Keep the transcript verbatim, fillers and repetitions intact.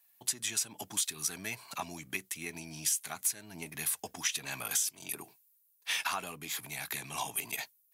Pocit, že jsem opustil Zemi a můj byt je nyní ztracen někde v opuštěném vesmíru. Hádal bych v nějaké mlhovině.